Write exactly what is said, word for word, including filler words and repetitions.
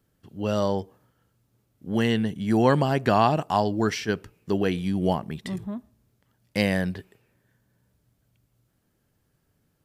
well, when you're my God, I'll worship the way you want me to. Mm-hmm. And